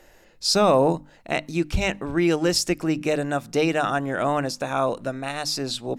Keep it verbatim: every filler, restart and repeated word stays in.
So uh, you can't realistically get enough data on your own as to how the masses will